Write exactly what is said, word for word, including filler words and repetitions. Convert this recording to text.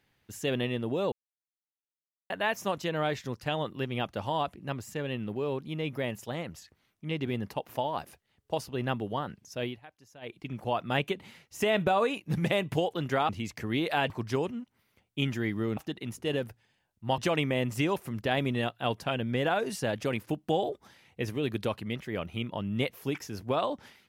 seventeen in the world. That's not generational talent living up to hype. Number seventeen in the world, you need Grand Slams. You need to be in the top five, possibly number one. So you'd have to say he didn't quite make it. Sam Bowie, the man Portland drafted his career. Uh, Michael Jordan, injury ruined it. Instead of Johnny Manziel from Damien Altona Meadows, uh, Johnny Football. There's a really good documentary on him on Netflix as well.